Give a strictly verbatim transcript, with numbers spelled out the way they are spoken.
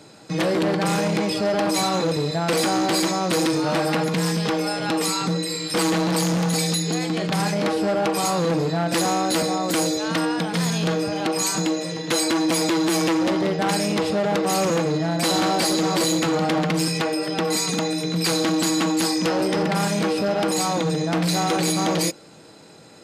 जयनायेश्वर मावलीनाथा जयनायेश्वर मावलीनाथा जयनायेश्वर मावलीनाथा जयनायेश्वर मावलीनाथा